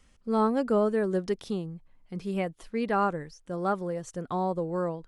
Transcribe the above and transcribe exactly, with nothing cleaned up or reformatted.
Long ago there lived a king, and he had three daughters, the loveliest in all the world.